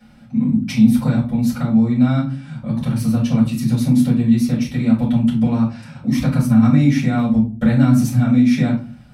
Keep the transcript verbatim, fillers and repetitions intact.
čínsko-japonská vojna, ktorá sa začala tisícosemstodeväťdesiatštyri a potom tu bola už taká známejšia, alebo pre nás známejšia